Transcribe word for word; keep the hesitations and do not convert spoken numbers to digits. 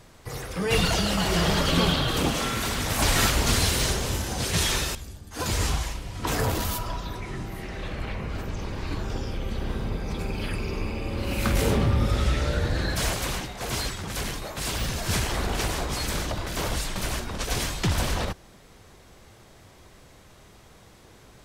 Red team double kill.